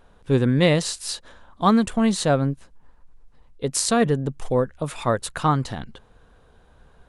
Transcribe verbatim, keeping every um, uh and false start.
through the mists on the twenty-seventh, it sighted the port of Heart's Content.